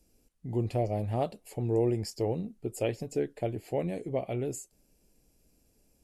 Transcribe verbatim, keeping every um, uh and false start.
Gunther Reinhardt vom Rolling Stone bezeichnete California über alles